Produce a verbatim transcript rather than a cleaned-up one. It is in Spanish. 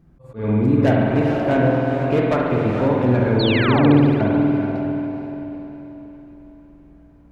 Fue un militar mexicano que participó en la Revolución Mexicana.